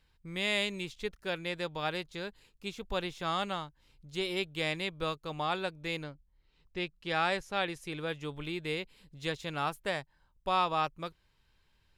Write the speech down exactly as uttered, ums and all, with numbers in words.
में एह् निश्चत करने दे बारे च किश परेशान आं जे एह् गैह्‌ने बाकमाल लगदे न ते क्या एह् साढ़ी सिल्वर जुबली दे जशन आस्तै भावनात्मक